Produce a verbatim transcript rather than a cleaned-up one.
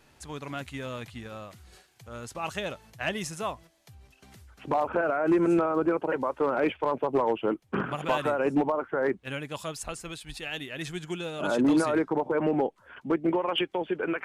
تبغوا يهضروا معاك يا كي صباح الخير علي ستا. صباح الخير علي من مدينه رباط، عايش فرنسا في لاغوشيل. مرحبا علي، عيد مبارك سعيد. اهلا عليك اخويا بالصحه والسلامه. سميتي علي، علي اش بغيت تقول رشيد طوسي؟ علينا عليكم اخويا مومو. بغيت نقول رشيد طوسي بانك